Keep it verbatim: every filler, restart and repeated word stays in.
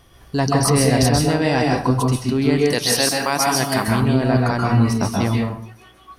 La consideración de beato constituye el tercer paso en el camino de la canonización.